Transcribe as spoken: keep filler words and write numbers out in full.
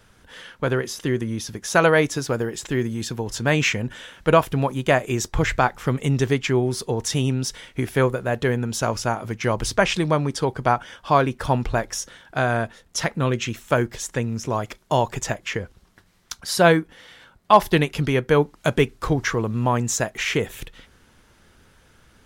whether it's through the use of accelerators, whether it's through the use of automation. But often what you get is pushback from individuals or teams who feel that they're doing themselves out of a job, especially when we talk about highly complex uh, technology-focused things like architecture. So often it can be a, bil- a big cultural and mindset shift.